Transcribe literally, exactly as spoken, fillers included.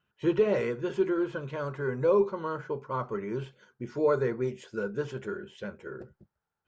Today, visitors encounter no commercial properties before they reach the Visitors Center.